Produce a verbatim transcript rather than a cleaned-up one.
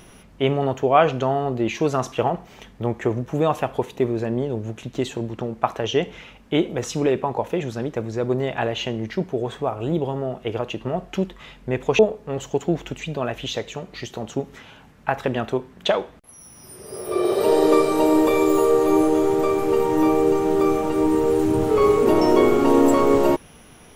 et mon entourage dans des choses inspirantes. Donc vous pouvez en faire profiter vos amis, donc vous cliquez sur le bouton partager et bah, si vous ne l'avez pas encore fait, je vous invite à vous abonner à la chaîne YouTube pour recevoir librement et gratuitement toutes mes prochaines. On se retrouve tout de suite dans la fiche d'action juste en dessous. À très bientôt, ciao!